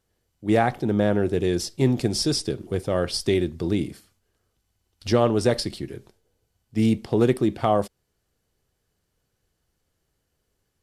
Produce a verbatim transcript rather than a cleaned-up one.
we act in a manner that is inconsistent with our stated belief. John was executed. The politically powerful